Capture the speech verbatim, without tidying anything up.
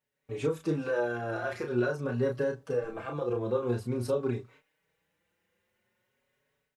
شفت ال- اخر الازمه اللي هي بتاعت محمد رمضان وياسمين صبري.